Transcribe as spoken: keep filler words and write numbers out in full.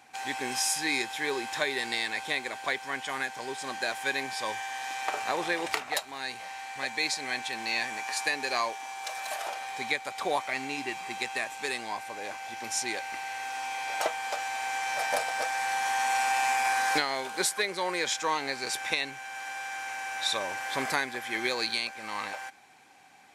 You can see it's really tight in there, and I can't get a pipe wrench on it to loosen up that fitting, so I was able to get my, my basin wrench in there and extend it out to get the torque I needed to get that fitting off of there. You can see it. Now, this thing's only as strong as this pin, so sometimes if you're really yanking on it,